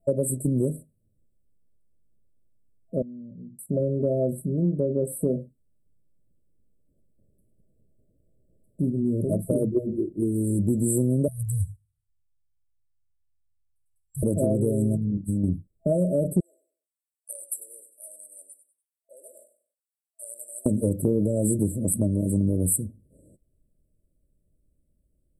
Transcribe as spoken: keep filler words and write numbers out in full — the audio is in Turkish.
Babası kimdir? Osman Gazi'nin babası. Bilmiyorum. Hatta bir, bir dizinin de adı. Karate'de oynayan değil. Ha, artık. Osman Gazi'dir. Osman Gazi'nin babası.